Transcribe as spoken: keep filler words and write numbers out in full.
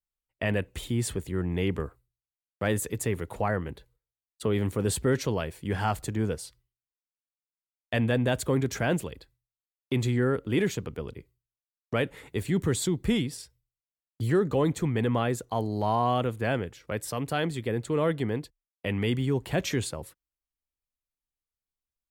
and at peace with your neighbor, right? It's, it's a requirement. So even for the spiritual life, you have to do this. And then that's going to translate into your leadership ability, right? If you pursue peace, you're going to minimize a lot of damage, right? Sometimes you get into an argument and maybe you'll catch yourself